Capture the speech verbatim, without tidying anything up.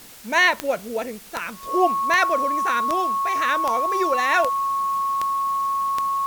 แม่ปวดหัวถึงสามทุ่มแม่ปวดหัวถึงสามทุ่มไปหาหมอก็ไม่อยู่แล้ว